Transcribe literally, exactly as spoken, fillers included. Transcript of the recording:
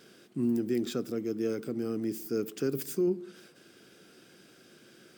większa tragedia, jaka miała miejsce w czerwcu.